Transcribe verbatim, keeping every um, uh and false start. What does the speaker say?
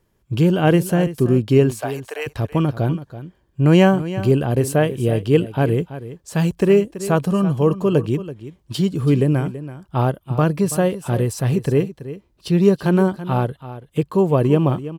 ᱜᱮᱞᱟᱨᱮᱥᱟᱭ ᱛᱩᱨᱩᱭᱜᱮᱞ ᱥᱟᱹᱦᱤᱛᱨᱮ ᱛᱷᱟᱯᱚᱱ ᱟᱠᱟᱱ ᱱᱚᱭᱟᱹ ᱜᱮᱞᱟᱨᱮᱥᱟᱭ ᱮᱭᱟᱭᱜᱮᱞ ᱟᱨᱮ ᱥᱟᱹᱦᱤᱛᱨᱮ ᱥᱟᱫᱷᱟᱨᱚᱱ ᱦᱚᱲᱠᱚ ᱞᱟᱹᱜᱤᱫ ᱡᱷᱤᱡ ᱦᱩᱭ ᱞᱮᱱᱟ ᱟᱨ ᱵᱟᱨᱜᱮᱥᱟᱭ ᱟᱨᱮ ᱥᱟᱹᱦᱤᱛᱨᱮ ᱪᱤᱲᱤᱭᱟᱹᱠᱷᱟᱱᱟ ᱟᱨ ᱮᱠᱳᱭᱟᱨᱤᱭᱟᱢᱟᱜ